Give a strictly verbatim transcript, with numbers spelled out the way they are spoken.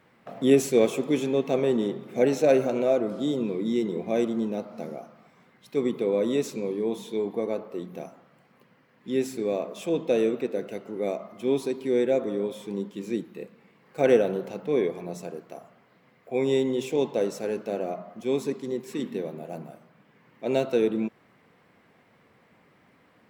イエスは食事のためにファリサイ派のある議員の家にお入りになったが、人々はイエスの様子を伺っていた。イエスは招待を受けた客が定石を選ぶ様子に気づいて、彼らに例えを話された。婚宴に招待されたら定石についてはならない。あなたよりも